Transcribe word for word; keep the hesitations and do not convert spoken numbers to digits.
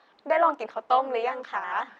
ได้ลองกินข้าวต้มหรือยังคะ